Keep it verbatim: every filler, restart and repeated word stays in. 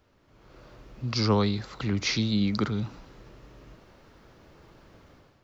джой включи игры